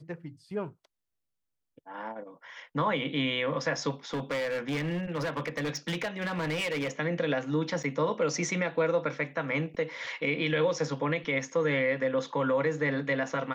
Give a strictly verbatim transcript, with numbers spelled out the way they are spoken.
de ficción. Claro, no, y, y, o sea, súper bien, o sea, porque te lo explican de una manera y están entre las luchas y todo, pero sí, sí me acuerdo perfectamente. Eh, y luego se supone que esto de, de los colores de, de las armas